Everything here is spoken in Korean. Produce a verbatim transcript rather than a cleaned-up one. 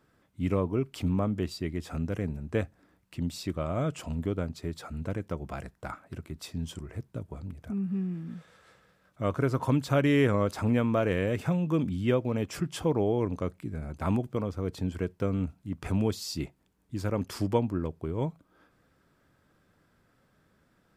일억을 김만배 씨에게 전달했는데 김 씨가 종교단체에 전달했다고 말했다. 이렇게 진술을 했다고 합니다. 어, 그래서 검찰이 어, 작년 말에 현금 이억 원의 출처로 그러니까 남욱 변호사가 진술했던 이 배모 씨, 이 사람 두 번 불렀고요.